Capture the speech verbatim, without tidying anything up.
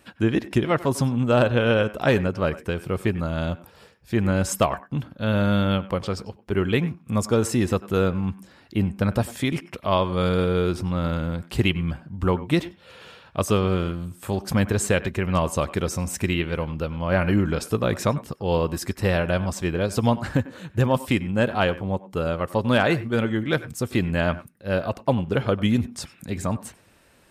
Det virker i hvert fall som det er et egnet verktøy for å finne, finne starten uh, på en slags opprulling. Nå skal det sies at um, internett er fylt av uh, sånne krimblogger. Altså folk som er interessert i kriminalsaker og som skriver om dem, og gjerne uløste da, ikke sant? Og diskuterer dem og så videre. Så man, det man finner er jo på en måte, i hvert fall når jeg begynner å google, så finner jeg uh, at andre har begynt, ikke sant?